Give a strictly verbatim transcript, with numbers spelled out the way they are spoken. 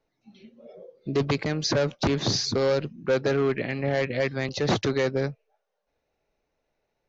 They became sub-chiefs, swore brotherhood, and had adventures together.